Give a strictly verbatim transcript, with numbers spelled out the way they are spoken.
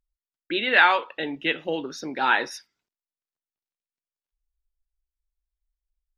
Beat it out and get hold of some guys.